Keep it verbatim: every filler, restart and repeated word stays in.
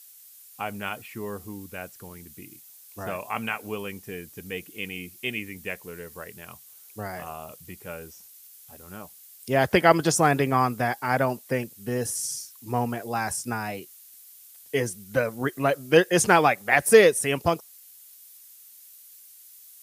I'm not sure who that's going to be. Right. So I'm not willing to to make any anything declarative right now. Right. Uh, because I don't know. Yeah, I think I'm just landing on that. I don't think this moment last night is the re- like. It's not like that's it. C M Punk